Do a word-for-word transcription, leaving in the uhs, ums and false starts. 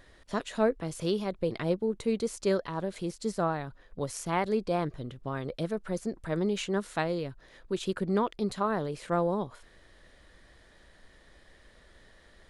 Such hope as he had been able to distill out of his desire was sadly dampened by an ever-present premonition of failure, which he could not entirely throw off.